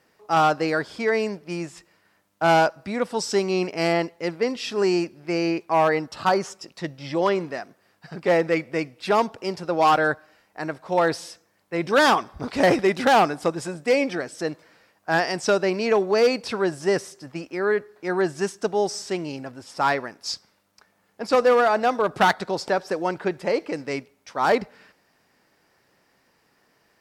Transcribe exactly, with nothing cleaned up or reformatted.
Uh, they are hearing these uh, beautiful singing, and eventually they are enticed to join them. Okay, they they jump into the water, and of course they drown. Okay, they drown, and so this is dangerous, and uh, and so they need a way to resist the ir- irresistible singing of the sirens. And so there were a number of practical steps that one could take, and they tried.